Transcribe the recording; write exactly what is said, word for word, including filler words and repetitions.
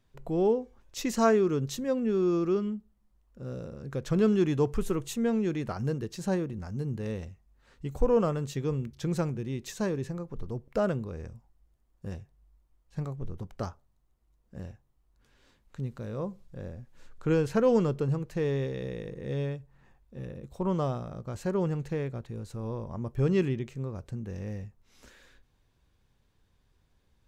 높고 치사율은 치명률은 어, 그러니까 전염률이 높을수록 치명률이 낮는데 치사율이 낮는데 이 코로나는 지금 증상들이 치사율이 생각보다 높다는 거예요. 예. 생각보다 높다. 예. 그러니까요. 예. 그런 새로운 어떤 형태의 예, 코로나가 새로운 형태가 되어서 아마 변이를 일으킨 것 같은데